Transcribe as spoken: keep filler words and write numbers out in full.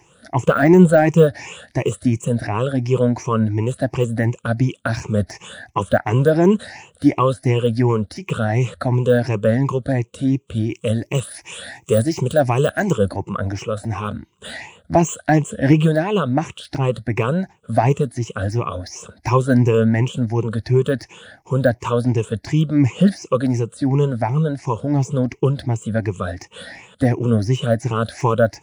Auf der einen Seite, da ist die Zentralregierung von Ministerpräsident Abiy Ahmed. Auf der anderen, die aus der Region Tigray kommende Rebellengruppe T P L F, der sich mittlerweile andere Gruppen angeschlossen haben. Was als regionaler Machtstreit begann, weitet sich also aus. Tausende Menschen wurden getötet, Hunderttausende vertrieben, Hilfsorganisationen warnen vor Hungersnot und massiver Gewalt. Der UNO-Sicherheitsrat fordert